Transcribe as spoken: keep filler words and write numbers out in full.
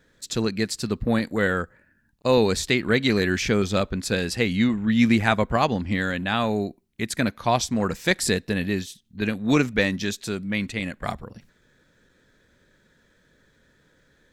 till it gets to the point where, oh, a state regulator shows up and says, hey, you really have a problem here, and now it's going to cost more to fix it than it is than it would have been just to maintain it properly.